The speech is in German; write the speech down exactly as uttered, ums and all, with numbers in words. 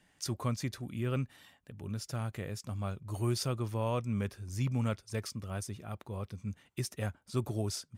zu konstituieren. Der Bundestag, er ist nochmal größer geworden. Mit siebenhundertsechsunddreißig Abgeordneten ist er so groß